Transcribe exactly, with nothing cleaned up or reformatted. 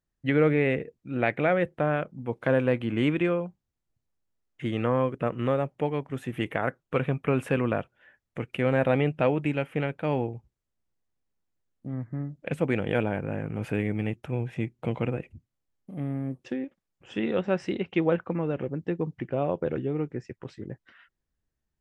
Yo creo que la clave está buscar el equilibrio y no, ta- no tampoco crucificar, por ejemplo, el celular, porque es una herramienta útil al fin y al cabo. Ujú. Eso opino yo, la verdad. No sé qué opinas tú, si concordáis. Mm, sí, sí, o sea, sí, es que igual es como de repente complicado, pero yo creo que sí es posible.